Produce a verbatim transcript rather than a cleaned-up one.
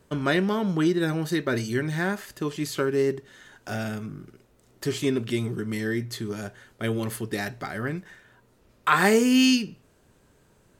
My mom waited, I want to say, about a year and a half till she started, um, till she ended up getting remarried to uh, my wonderful dad, Byron. I